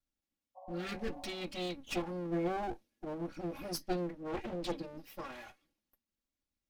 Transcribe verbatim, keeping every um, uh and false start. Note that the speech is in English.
Neither Dee Dee, John Ryu, or her husband were injured in the fire.